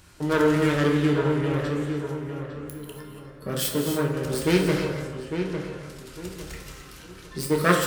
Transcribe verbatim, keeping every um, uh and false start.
Bunlar oynuyorlar, biliyorlar, oynuyorlar. Karşı takım oynuyor. Biz değil de. Biz de karşı